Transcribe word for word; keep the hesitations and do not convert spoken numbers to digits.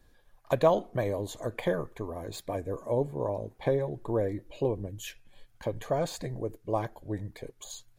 Adult males are characterized by their overall pale grey plumage contrasting with black wingtips.